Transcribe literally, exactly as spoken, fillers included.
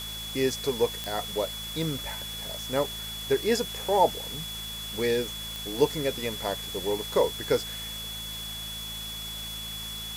is to look at what impact it has. Now, there is a problem with looking at the impact of the world of code, because